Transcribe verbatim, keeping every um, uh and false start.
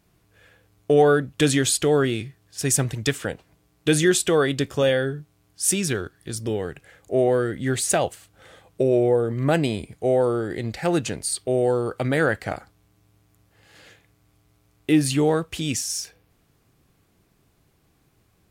Or does your story say something different? Does your story declare Caesar is Lord, or yourself, or money, or intelligence, or America? Is your piece